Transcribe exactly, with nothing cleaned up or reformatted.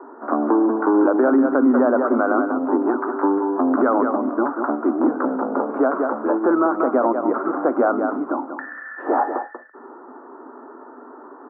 La berline familiale a pris malin, c'est bien. Garantie dix ans, c'est mieux. Fiat, la seule marque à garantir toute sa gamme dix ans. Fiat.